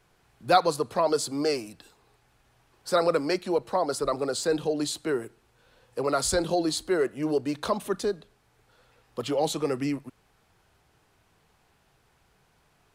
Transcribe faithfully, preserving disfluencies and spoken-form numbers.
That was the promise made. He said, I'm going to make you a promise that I'm going to send Holy Spirit. And when I send Holy Spirit, you will be comforted, but you're also going to be